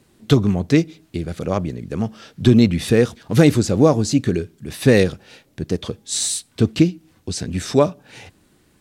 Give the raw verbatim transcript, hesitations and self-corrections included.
augmenter et il va falloir bien évidemment donner du fer. Enfin, il faut savoir aussi que le, le fer peut être stocké au sein du foie